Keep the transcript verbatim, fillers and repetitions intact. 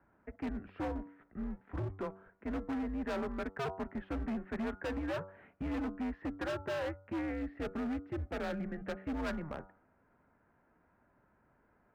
que son frutos que no pueden ir a los mercados porque son de inferior calidad, y de lo que se trata es que se aprovechen para alimentación animal.